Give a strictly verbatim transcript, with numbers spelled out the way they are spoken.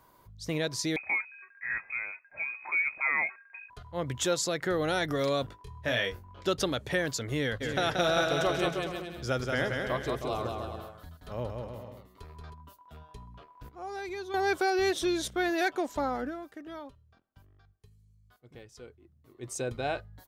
Sneaking out to see her. I want to be just like her when I grow up. Hey, don't tell my parents I'm here. Is that the parent? Talk to the flower. Oh. Oh, oh that gives my foundation to spray the echo flower. No, no. Okay, so it said that.